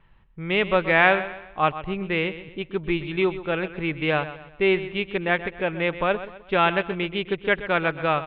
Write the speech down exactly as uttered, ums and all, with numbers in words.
में बगैर अर्थिंग दे इक बिजली उपकरण खरीदेआ ते इसगी कनैक्ट करने पर चानक मिगी इक झटका लग्गा।